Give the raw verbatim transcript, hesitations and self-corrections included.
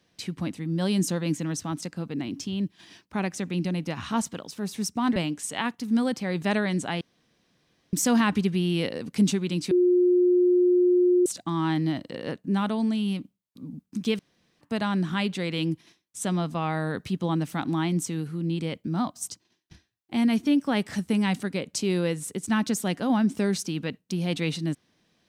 two point three million servings in response to COVID nineteen. Products are being donated to hospitals, first responder banks, active military, veterans. I am so happy to be contributing to on uh, not only giving, but on hydrating some of our people on the front lines who who need it most. And I think like a thing I forget too is it's not just like, oh, I'm thirsty, but dehydration is